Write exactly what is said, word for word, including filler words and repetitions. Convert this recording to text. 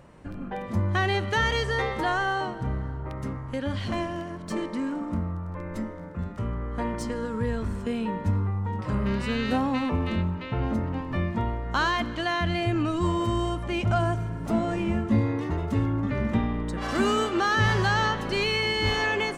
And if that isn't love, it'll have to do until the real thing comes along. I'd gladly move the earth for you to prove my love, dear, and it's